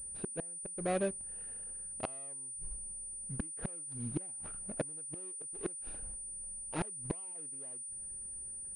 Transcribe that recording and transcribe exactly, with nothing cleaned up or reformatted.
sit down and think about it. Um, because, yeah, I mean, if they, if, if I buy the idea,